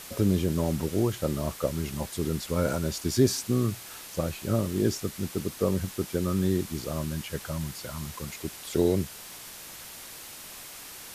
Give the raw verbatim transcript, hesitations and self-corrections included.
hatte mich enorm beruhigt. Danach kam ich noch zu den zwei Anästhesisten. Sag ich, ja, wie ist das mit der Betäubung? Ich habe das ja noch nie. Die sagen, Mensch, hier kam uns ja eine Konstruktion.